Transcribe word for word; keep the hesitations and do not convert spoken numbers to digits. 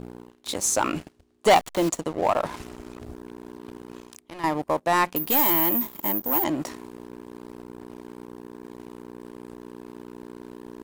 just some depth into the water. And I will go back again and blend.